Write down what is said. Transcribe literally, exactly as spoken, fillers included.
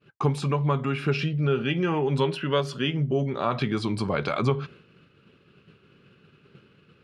kommst du noch mal durch verschiedene Ringe und sonst wie was, Regenbogenartiges und so weiter. Also